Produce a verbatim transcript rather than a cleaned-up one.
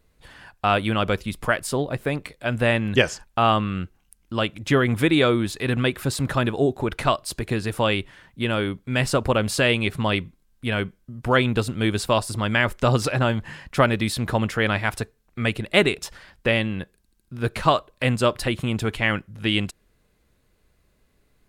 Uh, you and I both use Pretzel, I think, and then yes. Um, like during videos, it'd make for some kind of awkward cuts because if I, you know, mess up what I'm saying, if my, you know, brain doesn't move as fast as my mouth does, and I'm trying to do some commentary and I have to make an edit, then the cut ends up taking into account the. Ent-